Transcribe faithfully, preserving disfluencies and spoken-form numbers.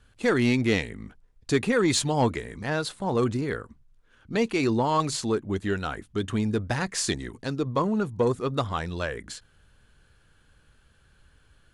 Carrying game. To carry small game as fallow deer. Make a long slit with your knife between the back sinew and the bone of both of the hind legs.